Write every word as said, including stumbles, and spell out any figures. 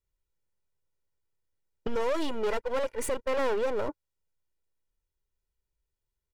No, y mira cómo le crece el pelo de bien, ¿no?